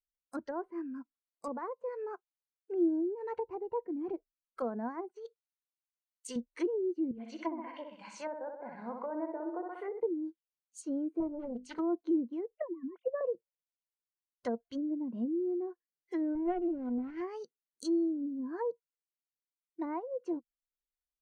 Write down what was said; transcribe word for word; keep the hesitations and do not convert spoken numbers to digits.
お父さんもおばあちゃんもみんなまた食べたくなるこの味。じっくりにじゅうよじかんかけて出汁を取った濃厚な豚骨スープに新鮮ないちごをギュギュッと生絞り。トッピングの練乳のふんわり甘いいい匂い。毎日